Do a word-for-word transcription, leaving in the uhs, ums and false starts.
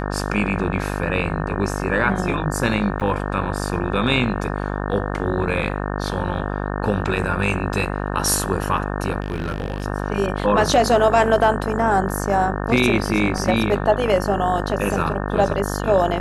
spirito differente, questi ragazzi non se ne importano assolutamente, oppure sono completamente assuefatti a quella cosa. Sì, Forse... ma cioè sono, vanno tanto in ansia, forse sì, sì, le sì. aspettative sono, c'è esatto, sempre più la esatto. pressione.